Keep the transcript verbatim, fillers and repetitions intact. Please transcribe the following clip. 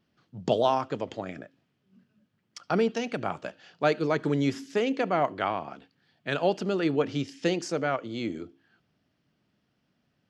block of a planet. I mean, think about that. Like, like when you think about God and ultimately what he thinks about you,